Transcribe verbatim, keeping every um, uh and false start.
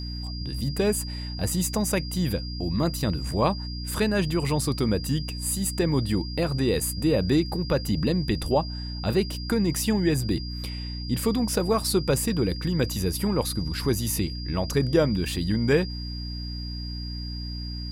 de vitesse, assistance active au maintien de voix, freinage d'urgence automatique, système audio R D S D A B compatible M P trois avec connexion U S B. Il faut donc savoir se passer de la climatisation lorsque vous choisissez l'entrée de gamme de chez Hyundai.